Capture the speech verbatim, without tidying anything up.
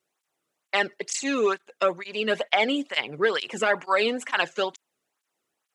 and to a reading of anything, really, because our brains kind of filter